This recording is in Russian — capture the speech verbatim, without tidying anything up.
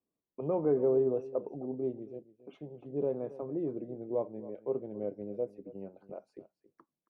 Много говорилось об углублении взаимоотношений Генеральной Ассамблеи с другими главными органами Организации Объединенных Наций.